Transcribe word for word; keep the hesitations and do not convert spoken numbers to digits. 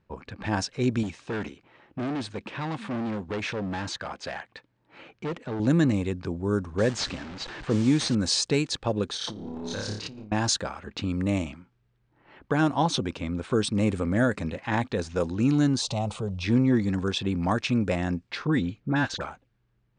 to pass A B thirty, known as the California Racial Mascots Act. It eliminated the word Redskins from use in the state's public schools as a team mascot or team name. Brown also became the first Native American to act as the Leland Stanford Junior University Marching Band Tree mascot.